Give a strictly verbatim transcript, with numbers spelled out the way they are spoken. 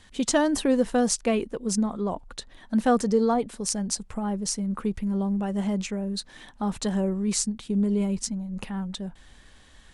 She turned through the first gate that was not locked, and felt a delightful sense of privacy in creeping along by the hedgerows after her recent humiliating encounter.